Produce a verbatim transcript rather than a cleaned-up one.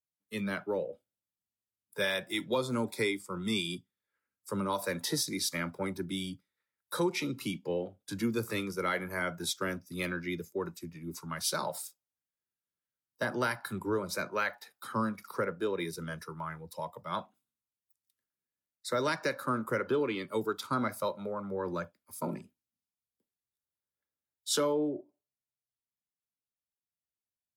in that role. That it wasn't okay for me, from an authenticity standpoint, to be coaching people to do the things that I didn't have the strength, the energy, the fortitude to do for myself. That lacked congruence, that lacked current credibility, as a mentor of mine will talk about. So I lacked that current credibility, and over time I felt more and more like a phony. So